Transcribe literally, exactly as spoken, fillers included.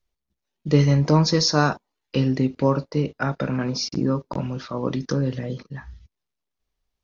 Desde entonces el deporte ha permanecido como el favorito de la isla.